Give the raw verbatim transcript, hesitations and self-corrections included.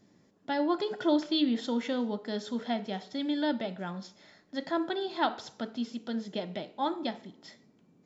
By working closely with social workers who have their similar backgrounds, the company helps participants get back on their feet